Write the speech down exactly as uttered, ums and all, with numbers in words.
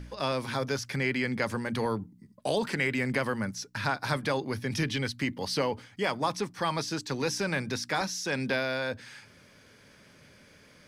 of how this Canadian government, or all Canadian governments, ha have dealt with Indigenous people. So, yeah, lots of promises to listen and discuss and... Uh,